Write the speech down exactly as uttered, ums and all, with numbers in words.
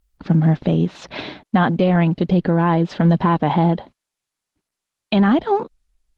from her face, not daring to take her eyes from the path ahead. And I don't